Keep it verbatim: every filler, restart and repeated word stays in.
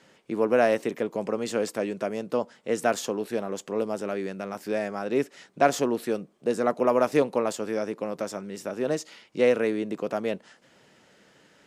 Y volver a decir que el compromiso de este ayuntamiento es dar solución a los problemas de la vivienda en la ciudad de Madrid, dar solución desde la colaboración con la sociedad y con otras administraciones, y ahí reivindico también